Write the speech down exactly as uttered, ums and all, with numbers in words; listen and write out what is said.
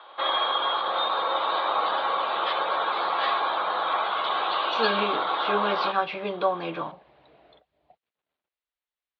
自律，就会经常去运动那种。